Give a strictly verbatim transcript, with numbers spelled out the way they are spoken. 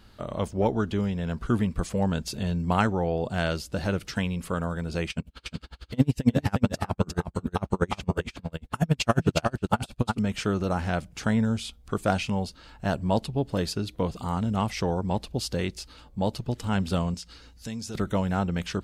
of what we're doing in improving performance in my role as the head of training for an organization. Anything that happens operationally, I'm in charge of that. I'm supposed to make sure that I have trainers, professionals at multiple places, both on and offshore, multiple states, multiple time zones, things that are going on to make sure